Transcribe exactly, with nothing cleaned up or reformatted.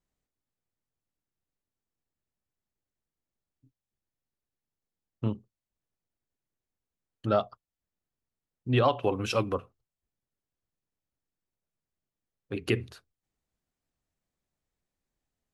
مم. لا، دي اطول مش اكبر. الكبد.